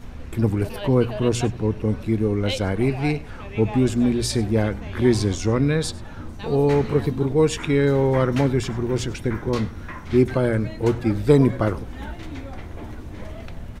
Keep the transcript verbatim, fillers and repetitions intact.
κοινοβουλευτικό εκπρόσωπο τον κύριο Λαζαρίδη, ο οποίος μίλησε για γκρίζες ζώνες. Ο Πρωθυπουργός και ο αρμόδιος Υπουργός Εξωτερικών είπαν ότι δεν υπάρχουν